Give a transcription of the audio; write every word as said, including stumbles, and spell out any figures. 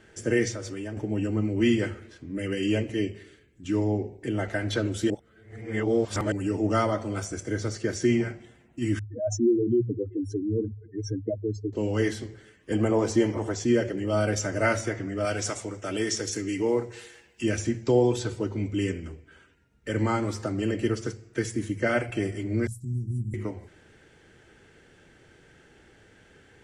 Destrezas, veían cómo yo me movía, me veían que yo en la cancha lucía, como yo jugaba con las destrezas que hacía, y ha sido bonito porque el Señor es el que ha puesto todo eso. Él me lo decía en profecía, que me iba a dar esa gracia, que me iba a dar esa fortaleza, ese vigor, y así todo se fue cumpliendo. Hermanos, también le quiero testificar que en un estudio bíblico